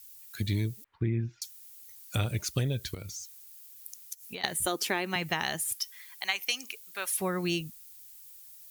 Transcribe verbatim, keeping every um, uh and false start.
Could you please uh, explain it to us? Yes, I'll try my best. And I think before we